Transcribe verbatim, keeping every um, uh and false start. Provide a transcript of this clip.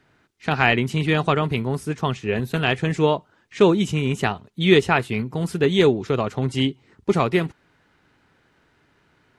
上海林清轩化妆品公司创始人孙来春说，受疫情影响，一月下旬公司的业务受到冲击，不少店铺